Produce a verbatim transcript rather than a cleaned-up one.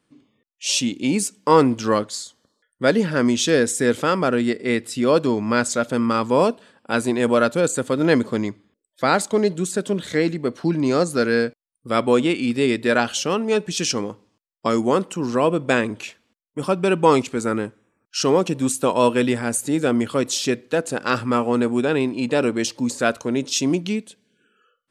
She is on drugs. ولی همیشه صرفاً برای اعتیاد و مصرف مواد از این عبارت‌ها استفاده نمی‌کنیم. فرض کنید دوستتون خیلی به پول نیاز داره و با یه ایده درخشان میاد پیش شما. I want to rob a bank. میخواد بره بانک بزنه. شما که دوست عاقلی هستید و میخواید شدت احمقانه بودن این ایده رو بهش گوشزد کنید چی میگید؟